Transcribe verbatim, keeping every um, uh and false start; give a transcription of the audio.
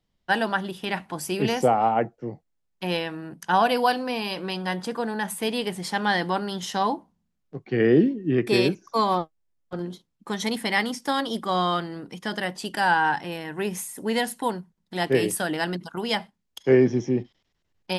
lo más ligeras posibles. Exacto. Em, ahora igual me, me enganché con una serie que se llama The Morning Show, Ok, ¿y de qué que es es? con, con Jennifer Aniston y con esta otra chica, eh, Reese Witherspoon, la que Sí, hizo Legalmente Rubia. sí, sí, sí.